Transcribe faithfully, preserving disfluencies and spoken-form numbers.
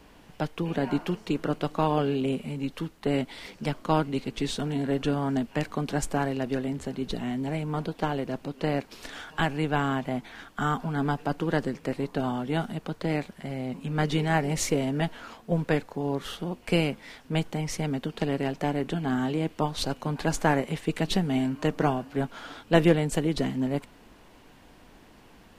di tutti i protocolli e di tutti gli accordi che ci sono in Regione per contrastare la violenza di genere, in modo tale da poter arrivare a una mappatura del territorio e poter eh, immaginare insieme un percorso che metta insieme tutte le realtà regionali e possa contrastare efficacemente proprio la violenza di genere.